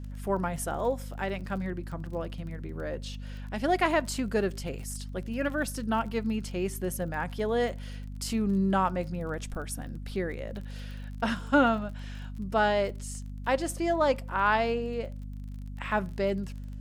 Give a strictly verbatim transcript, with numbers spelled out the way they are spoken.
for myself. I didn't come here to be comfortable. I came here to be rich. I feel like I have too good of taste. Like the universe did not give me taste this immaculate to not make me a rich person, period. Um, but I just feel like I have been through